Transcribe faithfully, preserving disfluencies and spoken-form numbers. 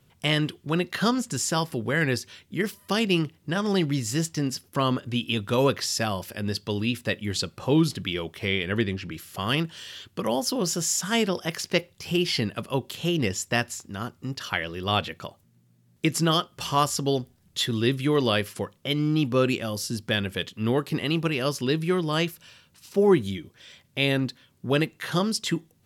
And when it comes to self-awareness, you're fighting not only resistance from the egoic self and this belief that you're supposed to be okay and everything should be fine, but also a societal expectation of okayness that's not entirely logical. It's not possible to live your life for anybody else's benefit, nor can anybody else live your life for you. And when it comes to